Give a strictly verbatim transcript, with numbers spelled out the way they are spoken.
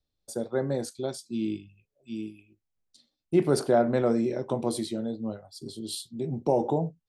hacer remezclas y, y, y pues crear melodías, composiciones nuevas. Eso es un poco.